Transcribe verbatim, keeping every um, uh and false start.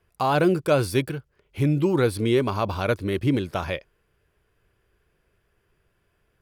Ironing کا ذکر ہندو رزمیے مہابھارت میں بھی ملتا ہے۔